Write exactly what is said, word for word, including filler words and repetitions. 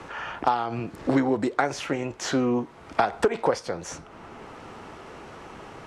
um, we will be answering two, uh, three questions.